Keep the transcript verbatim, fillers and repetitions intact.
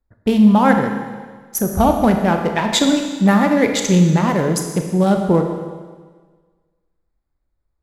being martyred. So Paul points out that actually neither extreme matters if love for